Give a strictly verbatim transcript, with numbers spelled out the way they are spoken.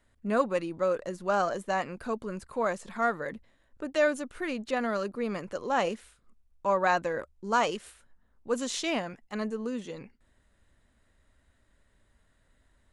Nobody wrote as well as that in Copeland's chorus at Harvard, but there was a pretty general agreement that life, or rather life, was a sham and a delusion.